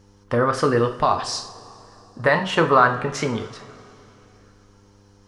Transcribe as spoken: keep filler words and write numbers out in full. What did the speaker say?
There was a little pause. Then Chauvelin continued.